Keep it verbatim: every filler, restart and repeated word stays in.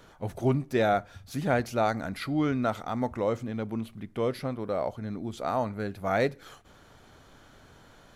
aufgrund der Sicherheitslagen an Schulen nach Amokläufen in der Bundesrepublik Deutschland oder auch in den U S A und weltweit.